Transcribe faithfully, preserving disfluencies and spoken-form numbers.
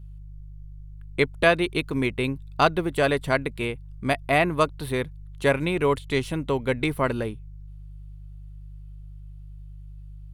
ਇਪਟਾ ਦੀ ਇਕ ਮੀਟਿੰਗ ਅੱਧ ਵਿਚਾਲੇ ਛੱਡ ਕੇ ਮੈਂ ਐਨ ਵਕਤ ਸਿਰ ਚਰਨੀ ਰੋਡ ਸਟੇਸ਼ਨ ਤੋਂ ਗੱਡੀ ਫੜ ਲਈ.